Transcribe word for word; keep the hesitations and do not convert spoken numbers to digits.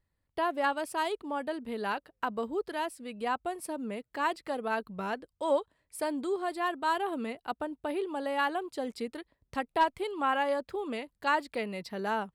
टा व्यावसायिक मॉडल भेलाक आ बहुत रास विज्ञापनसबमे काज करबाक बाद ओ सन् दू हजार बारह मे अपन पहिल मलयालम चलचित्र थट्टाथिन मारायथुमे काज कयने छलाह।